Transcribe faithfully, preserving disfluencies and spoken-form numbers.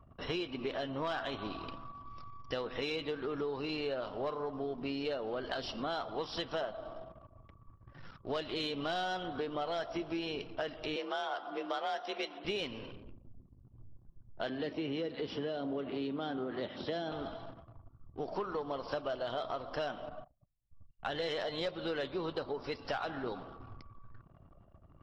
التوحيد بأنواعه، توحيد الألوهية والربوبية والأسماء والصفات، والإيمان بمراتب الإيمان بمراتب الدين التي هي الإسلام والإيمان والإحسان، وكل مرتبة لها أركان، عليه أن يبذل جهده في التعلم